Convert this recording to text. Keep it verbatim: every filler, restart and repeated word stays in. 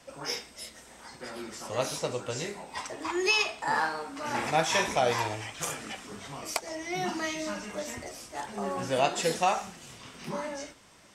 שרדת אותה בפנים? לי אבא. מה שלך הנה? שלי מה היא מבוססת. זה רק שלך?